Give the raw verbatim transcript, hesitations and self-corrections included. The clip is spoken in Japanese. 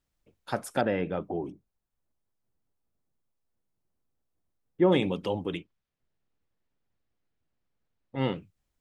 カツカレーがごい。よんいも丼。うん。